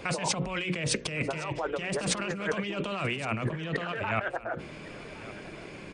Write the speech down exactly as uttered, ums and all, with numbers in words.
¿Qué es eso, Poli? Que, que, que, no, no, que a estas horas no he comido todavía, no he comido todavía.